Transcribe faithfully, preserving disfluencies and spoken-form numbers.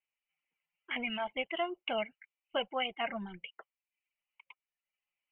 Además de traductor, fue poeta romántico.